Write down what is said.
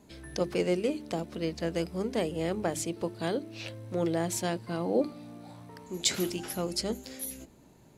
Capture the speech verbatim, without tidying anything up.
तपे देली तापर एटा देखुन आज्ञा बासी पखाल मूला शाग आउ झुरी खाऊछन।